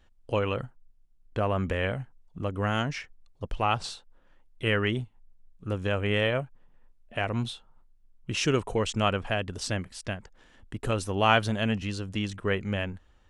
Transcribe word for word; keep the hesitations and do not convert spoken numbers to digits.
Euler, D'Alembert, Lagrange, Laplace, Airy, Leverrier, atoms. We should, of course, not have had to the same extent, because the lives and energies of these great men